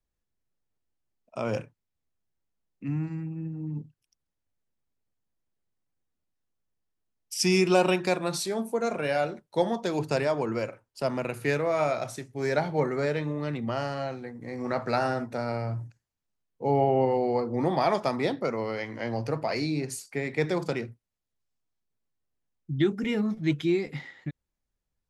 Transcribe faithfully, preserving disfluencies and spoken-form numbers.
A ver. mm, si la reencarnación fuera real, ¿cómo te gustaría volver? O sea, me refiero a, a si pudieras volver en un animal, en, en una planta, o en un humano también, pero en, en otro país. ¿Qué, qué te gustaría? Yo creo de que